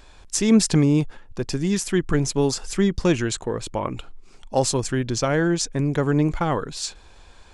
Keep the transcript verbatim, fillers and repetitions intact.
It seems to me that to these three principles three pleasures correspond, also three desires and governing powers.